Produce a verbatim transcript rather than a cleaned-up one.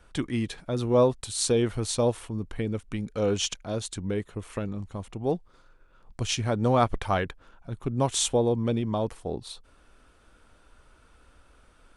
to eat as well to save herself from the pain of being urged as to make her friend uncomfortable, but she had no appetite and could not swallow many mouthfuls.